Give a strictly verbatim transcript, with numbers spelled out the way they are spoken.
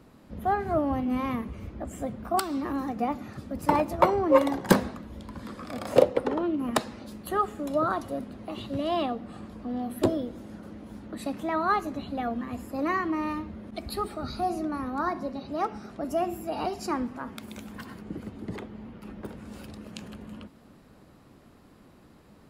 فرونة تصكون هذا وتراجعونه وتصكونه. تشوفوا واجد حلو ومفيد وشكله واجد حلو. مع السلامة. تشوفوا حجمه واجد حلو وجهز أي شنطة.